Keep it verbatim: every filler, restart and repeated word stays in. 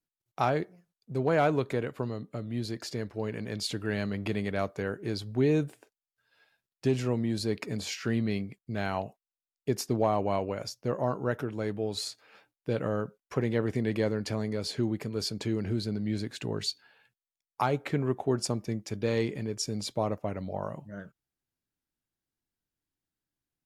I, the way I look at it from a, a music standpoint and Instagram and getting it out there is with digital music and streaming now, it's the wild, wild west. There aren't record labels that are putting everything together and telling us who we can listen to and who's in the music stores. I can record something today and it's in Spotify tomorrow. Right.